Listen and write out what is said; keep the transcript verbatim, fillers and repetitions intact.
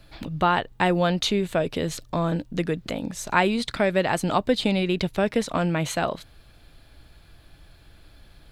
but I want to focus on the good things. I used COVID as an opportunity to focus on myself.